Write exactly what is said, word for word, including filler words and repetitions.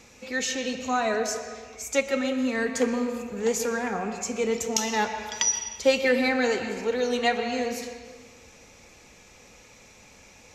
Take your shitty pliers, stick them in here to move this around to get it to line up. Take your hammer that you've literally never used,